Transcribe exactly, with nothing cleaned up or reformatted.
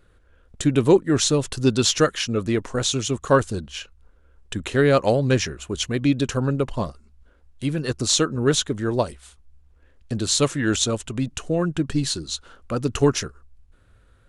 to devote yourself to the destruction of the oppressors of Carthage, to carry out all measures which may be determined upon, even at the certain risk of your life, and to suffer yourself to be torn to pieces by the torture.